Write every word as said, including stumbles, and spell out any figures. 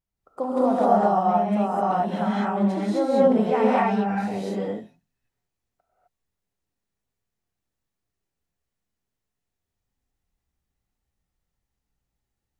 工作的那个银行城市是比较压抑吗？还是？